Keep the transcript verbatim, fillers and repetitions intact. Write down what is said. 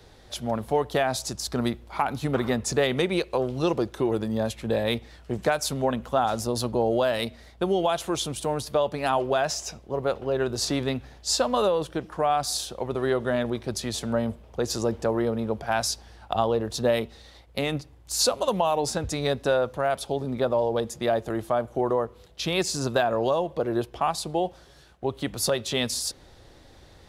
Morning forecast. It's going to be hot and humid again today, maybe a little bit cooler than yesterday. We've got some morning clouds. Those will go away. Then we'll watch for some storms developing out west a little bit later this evening. Some of those could cross over the Rio Grande. We could see some rain places like Del Rio and Eagle Pass uh, later today. And some of the models hinting at uh, perhaps holding together all the way to the I thirty-five corridor. Chances of that are low, but it is possible. We'll keep a slight chance.